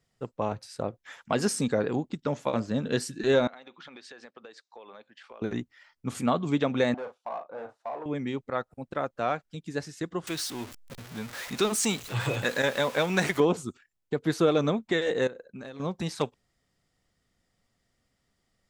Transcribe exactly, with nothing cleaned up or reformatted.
essa parte, sabe? Mas assim, cara, o que estão fazendo, esse, é, ainda puxando esse exemplo da escola, né, que eu te falei, no final do vídeo a mulher ainda fa- é, fala o e-mail para contratar quem quisesse ser professor, tá entendendo? Então, assim, é, é, é é um negócio que a pessoa ela não quer, é, ela não tem só